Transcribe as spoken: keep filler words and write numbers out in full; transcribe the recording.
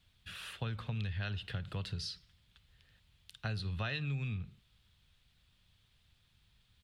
vollkommene Herrlichkeit Gottes. Also, weil nun